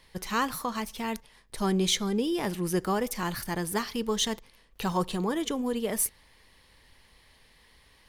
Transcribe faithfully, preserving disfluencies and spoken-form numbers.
تلخ خواهد کرد تا نشانه ای از روزگار تلختر از زهری باشد که حاکمان جمهوری اسلامی